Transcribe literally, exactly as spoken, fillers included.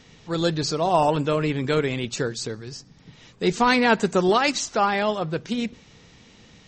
religious at all and don't even go to any church service, they find out that the lifestyle of the people